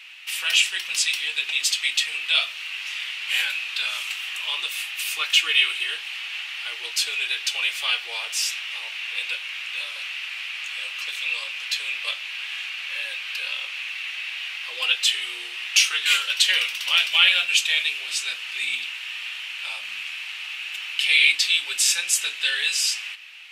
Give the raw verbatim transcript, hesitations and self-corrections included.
fresh frequency here that needs to be tuned up. And um, on the Flex radio here, I will tune it at twenty-five watts. I'll end up uh, you know, clicking on the tune button, and um, I want it to trigger a tune. My, my understanding was that the um, K A T would sense that there is